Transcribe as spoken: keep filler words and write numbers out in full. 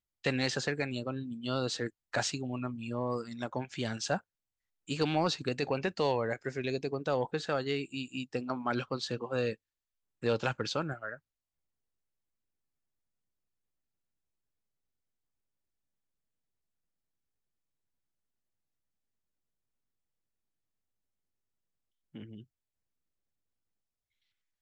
tener esa cercanía con el niño, de ser casi como un amigo en la confianza. Y como si que te cuente todo, ¿verdad? Es preferible que te cuente a vos que se vaya y, y, y tenga malos consejos de, de otras personas, ¿verdad? Ujú.